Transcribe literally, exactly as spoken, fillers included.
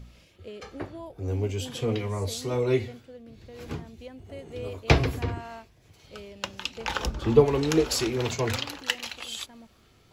And then we're just turning it around slowly. So you don't want to mix it, you want to try and